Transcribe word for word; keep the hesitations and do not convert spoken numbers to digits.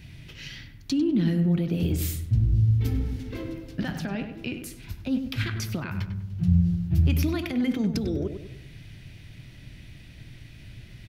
Do you know what it is? That's right, it's a cat flap. It's like a little door.